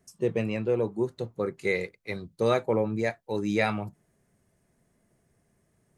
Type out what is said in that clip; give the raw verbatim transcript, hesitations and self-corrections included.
dependiendo de los gustos, porque en toda Colombia odiamos